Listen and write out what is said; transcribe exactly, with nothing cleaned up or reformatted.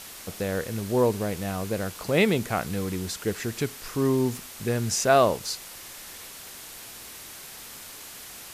out there in the world right now that are claiming continuity with Scripture to prove themselves.